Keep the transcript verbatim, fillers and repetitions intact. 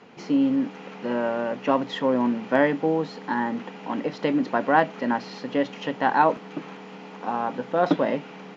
seen the Java tutorial on variables and on if statements by Brad, then I suggest you check that out. Uh, the first way